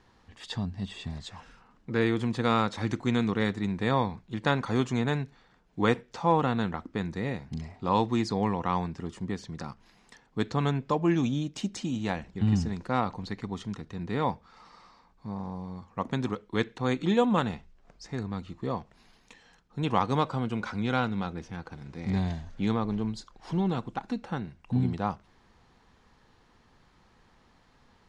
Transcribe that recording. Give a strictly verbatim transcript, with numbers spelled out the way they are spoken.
추천해 주셔야죠. 네, 요즘 제가 잘 듣고 있는 노래들인데요. 일단 가요 중에는 웨터라는 락밴드의 네. Love is all around를 준비했습니다. 웨터는 더블유 이 티 티 이 알 이렇게 음. 쓰니까 검색해 보시면 될 텐데요. 어, 락밴드 웨터의 일 년 만에 새 음악이고요. 흔히 락 음악 하면 좀 강렬한 음악을 생각하는데 네. 이 음악은 좀 훈훈하고 따뜻한 곡입니다. 음.